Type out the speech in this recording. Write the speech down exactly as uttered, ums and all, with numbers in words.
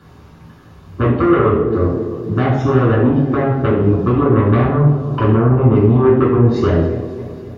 Por todo esto, Dacia era vista por el Imperio romano como un enemigo potencial.